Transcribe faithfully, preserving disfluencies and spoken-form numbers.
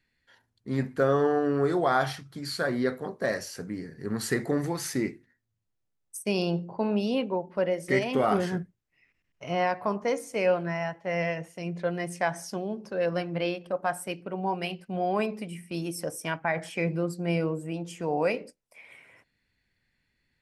Então, eu acho que isso aí acontece, sabia? Eu não sei com você. Sim, comigo, por O que que tu exemplo, acha? é, aconteceu, né? Até você entrou nesse assunto, eu lembrei que eu passei por um momento muito difícil, assim, a partir dos meus vinte e oito.